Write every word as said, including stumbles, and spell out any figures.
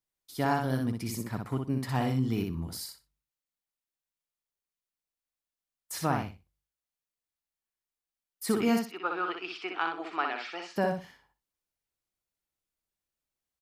Jahre mit diesen kaputten Teilen leben muss. zwei. Zuerst überhöre ich den Anruf meiner Schwester,